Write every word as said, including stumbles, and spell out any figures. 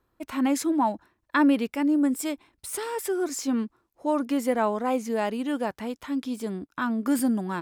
थानाय समाव आमेरिकानि मोनसे फिसा सोहोरसिम हर गेजेराव रायजोआरि रोगाथाइ थांखिजों आं गोजोन नङा।